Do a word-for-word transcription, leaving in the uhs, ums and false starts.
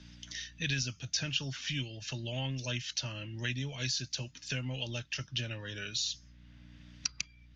It is a potential fuel for long-lifetime radioisotope thermoelectric generators.